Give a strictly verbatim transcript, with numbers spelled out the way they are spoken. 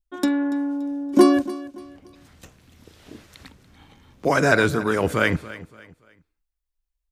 Boy, that is the real thing.